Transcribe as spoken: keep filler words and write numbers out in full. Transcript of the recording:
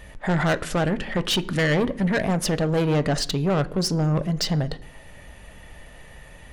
Her heart fluttered, her cheek varied, and her answer to Lady Augusta York was low and timid.